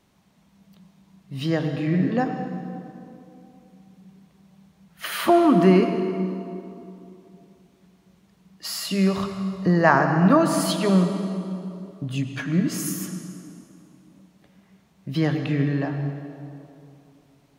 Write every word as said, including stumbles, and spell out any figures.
virgule, fondée sur la notion du plus, virgule,